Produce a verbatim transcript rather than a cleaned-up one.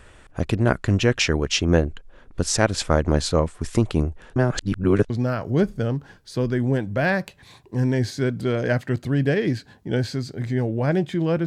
I could not conjecture what she meant, but satisfied myself with thinking was not with them. So they went back and they said, uh, after three days, you know, he says, you know, why didn't you let us